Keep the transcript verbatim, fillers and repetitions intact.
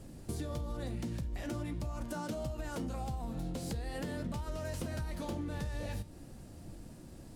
E non importa dove andrò, se nel ballo resterai con me.